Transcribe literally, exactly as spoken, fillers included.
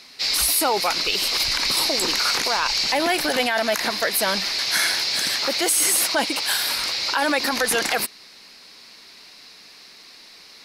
So bumpy. Holy crap. I like living out of my comfort zone, but this is like out of my comfort zone every